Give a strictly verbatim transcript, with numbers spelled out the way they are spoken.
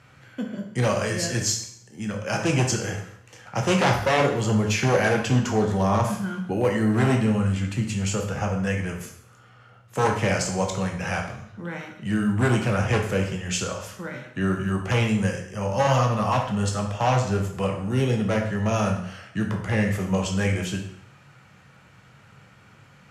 You know, it's, yeah. it's, you know, I think it's a, I think I thought it was a mature attitude towards life, uh-huh. but what you're really doing is you're teaching yourself to have a negative forecast of what's going to happen. Right. You're really kind of head faking yourself. Right. You're you're painting that, you know, oh, I'm an optimist, I'm positive, but really in the back of your mind, you're preparing for the most negative situation.